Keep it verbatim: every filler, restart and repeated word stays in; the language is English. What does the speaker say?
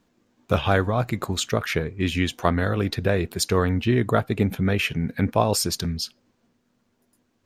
The hierarchical structure is used primarily today for storing geographic information and file systems.